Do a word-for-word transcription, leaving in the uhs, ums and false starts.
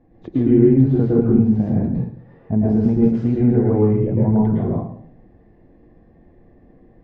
Experience the circling sand, and the snake fleeted away among the rocks.